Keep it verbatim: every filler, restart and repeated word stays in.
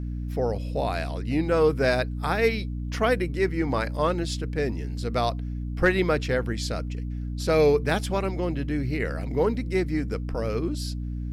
for a while, you know that I try to give you my honest opinions about pretty much every subject. So that's what I'm going to do here. I'm going to give you the pros